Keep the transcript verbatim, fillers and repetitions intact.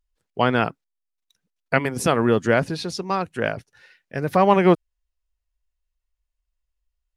Why not? I mean, it's not a real draft. It's just a mock draft. And if I want to go